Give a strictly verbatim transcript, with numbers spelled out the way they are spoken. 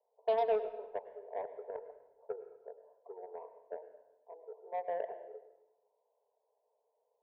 Father, this is what we also know from priests at school last day, and his mother and his